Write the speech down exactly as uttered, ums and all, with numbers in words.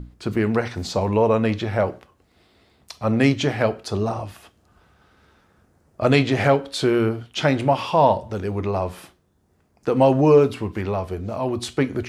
to being reconciled. Lord, I need your help. I need your help to love. I need your help to change my heart that it would love, that my words would be loving, that I would speak the